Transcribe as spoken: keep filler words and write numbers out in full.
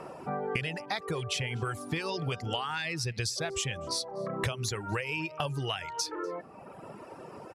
In an echo chamber filled with lies and deceptions comes a ray of light.